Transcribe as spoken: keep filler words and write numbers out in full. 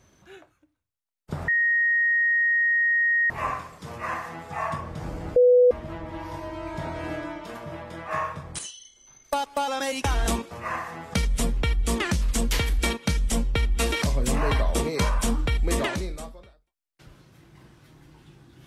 好像没找你，没找你，拿酸奶。